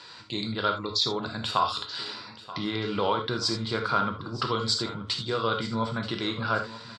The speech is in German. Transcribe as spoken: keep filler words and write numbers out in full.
gegen die Revolution entfacht. Die Leute sind ja keine blutrünstigen Tiere, die nur auf eine Gelegenheit